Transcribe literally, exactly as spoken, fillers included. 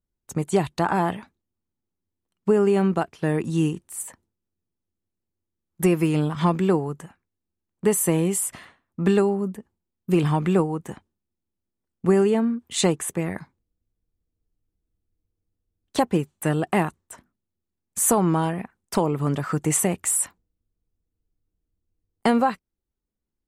mitt hjärta är. William Butler Yeats. Det vill ha blod. Det sägs, blod vill ha blod. William Shakespeare. Kapitel ett. Sommar tolvhundrasjuttiosex. En vacker